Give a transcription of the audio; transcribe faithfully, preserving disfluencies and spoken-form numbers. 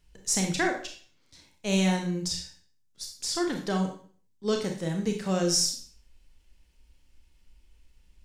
same church, and sort of don't look at them because